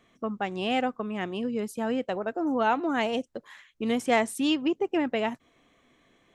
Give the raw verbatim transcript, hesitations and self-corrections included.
compañeros, con mis amigos, yo decía, oye, ¿te acuerdas cuando jugábamos a esto? Y uno decía, sí, viste que me pegaste